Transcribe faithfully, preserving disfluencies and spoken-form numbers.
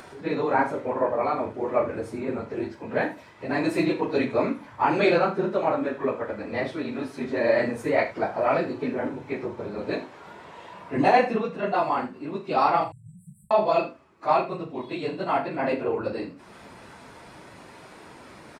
ஏதோ ஒரு ஆன்சர் போடுறவர்களாம் நம்ம போடுறோம் அப்படின்ற செய்தியை நான் தெரிவித்துக்கொண்டேன். ஏன்னா இந்த செய்தியை பொறுத்த வரைக்கும் அண்மையில தான் திருத்தமானம் மேற்கொள்ளப்பட்டது நேஷனல் யூனிவர்சிட்டி ஆக்ட்ல. அதனால இந்த கேள்வியான முக்கியத்துவம் பெறுகிறது. ரெண்டாயிரத்தி இருபத்தி ரெண்டாம் ஆண்டு இருபத்தி ஆறாம் கால்பந்து போட்டி எந்த நாட்டில் நடைபெற உள்ளது?